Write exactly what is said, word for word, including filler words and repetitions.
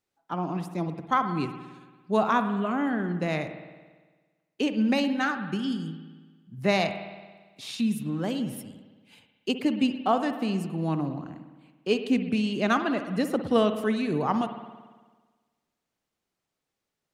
I don't understand what the problem is. Well, I've learned that it may not be that she's lazy. It could be other things going on. It could be, and I'm gonna, this a plug for you. I'm a